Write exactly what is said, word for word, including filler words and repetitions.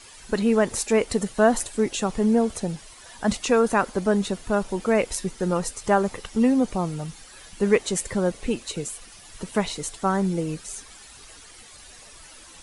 but he went straight to the first fruit shop in Milton, and chose out the bunch of purple grapes with the most delicate bloom upon them, the richest coloured peaches, the freshest vine leaves.